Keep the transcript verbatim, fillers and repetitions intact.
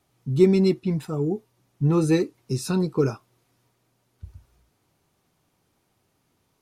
Guéméné-Pimpfao, Nozay et Saint-Nicolas.